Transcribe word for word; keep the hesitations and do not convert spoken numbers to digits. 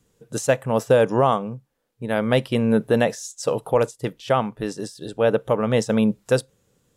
the second or third rung, you know, making the, the next sort of qualitative jump is, is, is where the problem is. I mean, does